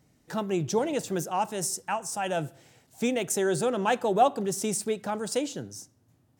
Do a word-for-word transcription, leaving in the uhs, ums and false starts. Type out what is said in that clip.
Company joining us from his office outside of Phoenix, Arizona. Michael, welcome to C-Suite Conversations.